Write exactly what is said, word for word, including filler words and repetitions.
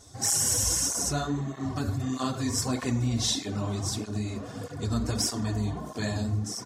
Some, but not, it's like a niche, you know, it's really, you don't have so many bands.